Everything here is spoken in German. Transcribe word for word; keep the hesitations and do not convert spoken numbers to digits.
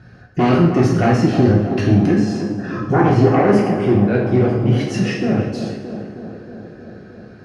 Während des Dreißigjährigen Krieges wurde sie ausgeplündert, jedoch nicht zerstört.